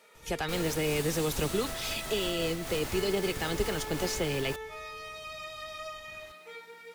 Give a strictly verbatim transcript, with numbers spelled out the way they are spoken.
También desde, desde vuestro club. Eh, te pido ya directamente que nos cuentes eh, la